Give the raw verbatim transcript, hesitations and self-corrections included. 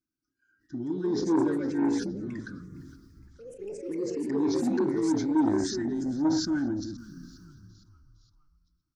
To all these new villagers, welcome. When you speak of village leaders, the name Ruth Simons is